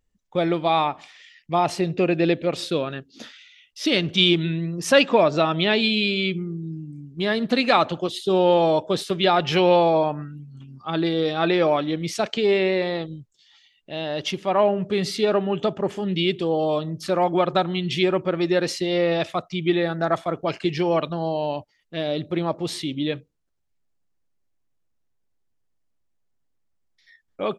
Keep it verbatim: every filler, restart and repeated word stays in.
quello va, va a sentore delle persone. Senti, sai cosa? Mi hai, mi ha intrigato questo, questo viaggio alle, alle Eolie. Mi sa che eh, ci farò un pensiero molto approfondito, inizierò a guardarmi in giro per vedere se è fattibile andare a fare qualche giorno eh, il prima possibile. Ok.